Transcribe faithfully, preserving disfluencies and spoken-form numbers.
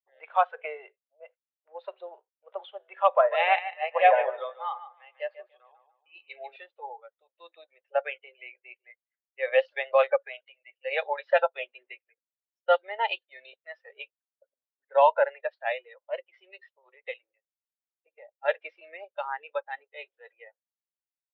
दिखा सके, वो सब जो मतलब उसमें दिखा पाए। मैं मैं क्या बोल रहा हूँ ना, मैं क्या सोच रहा हूँ कि इमोशंस तो होगा, तू तो तू मिथिला पेंटिंग देख ले या वेस्ट बंगाल का पेंटिंग देख ले या उड़ीसा का पेंटिंग देख ले, सब में ना एक यूनिकनेस है, एक ड्रॉ करने का स्टाइल है, हर किसी में एक स्टोरी टेलिंग है, ठीक है, हर किसी में कहानी बताने का एक जरिया है।